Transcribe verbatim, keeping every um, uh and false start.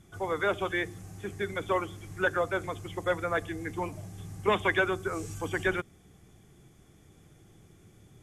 πω βεβαίως ότι συστήνουμε σε όλους τους τηλεκροατές μας που σκοπεύουν να κινηθούν προς το κέντρο, προς το κέντρο